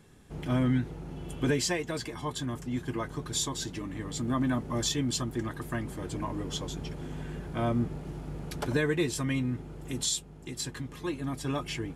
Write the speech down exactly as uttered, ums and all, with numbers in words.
Um, but they say it does get hot enough that you could like cook a sausage on here or something. I mean, I, I assume something like a Frankfurter, not a real sausage. Um, but there it is. I mean, it's it's a complete and utter luxury.